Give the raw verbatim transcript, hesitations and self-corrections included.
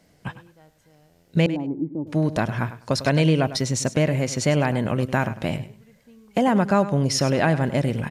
Meillä oli iso puutarha, koska nelilapsisessa perheessä sellainen oli tarpeen. Elämä kaupungissa oli aivan erilainen.